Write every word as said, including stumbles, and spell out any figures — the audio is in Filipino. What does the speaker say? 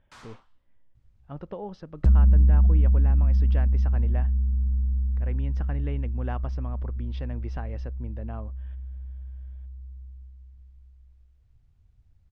Ang totoo, sa pagkakatanda ko ay ako lamang estudyante sa kanila. Karamihan sa kanila ay nagmula pa sa mga probinsya ng Visayas at Mindanao.